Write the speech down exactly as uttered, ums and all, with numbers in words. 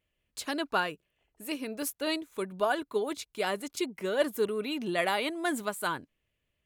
چھنہٕ پَے ز ہندوستٲنۍ فٹ بال کوچ کیازِ چھ غیر ضروری لڑاین منٛز وسان۔